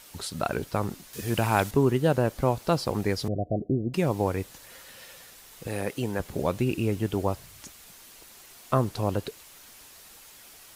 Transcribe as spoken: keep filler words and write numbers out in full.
och så där, utan hur det här började pratas om, det som i alla fall U G har varit eh, inne på, det är ju då att antalet